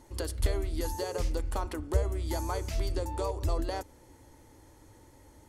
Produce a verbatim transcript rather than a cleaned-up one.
As curious that of the contrary, I might be the goat, no left.